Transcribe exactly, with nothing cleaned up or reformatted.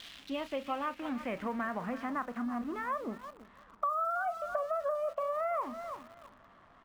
เฮียเซฟอร่าฝรั่งเศสโทรมาบอกให้ฉันไปทำงานที่นั่น